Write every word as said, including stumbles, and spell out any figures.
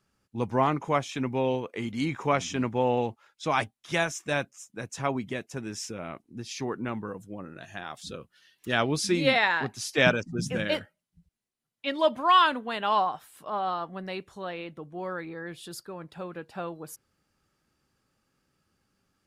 LeBron questionable, A D questionable. So I guess that's that's how we get to this uh, this short number of one and a half. So yeah, we'll see yeah. what the status is there. It, it, and LeBron went off uh, when they played the Warriors, just going toe to toe with.